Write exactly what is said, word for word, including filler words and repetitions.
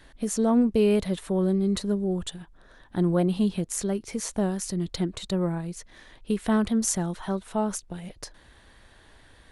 His long beard had fallen into the water, and when he had slaked his thirst and attempted to rise, he found himself held fast by it.